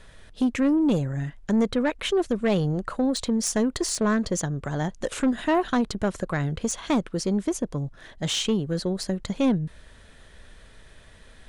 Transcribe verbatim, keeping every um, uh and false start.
He drew nearer, and the direction of the rain caused him so to slant his umbrella that from her height above the ground his head was invisible, as she was also to him.